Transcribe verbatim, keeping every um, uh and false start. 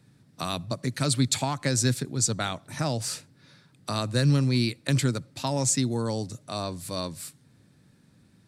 Uh, but because we talk as if it was about health, uh, then when we enter the policy world of, of